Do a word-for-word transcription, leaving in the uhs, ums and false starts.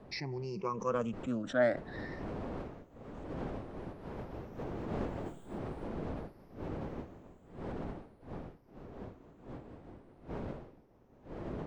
siamo unito ancora di più, cioè